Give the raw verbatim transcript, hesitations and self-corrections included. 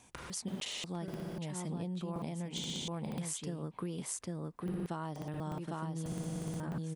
like yes, an inborn energy, born energy, still agree, still agree, revise, love, revise,